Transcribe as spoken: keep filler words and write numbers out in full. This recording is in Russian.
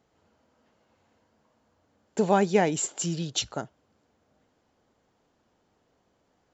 твоя истеричка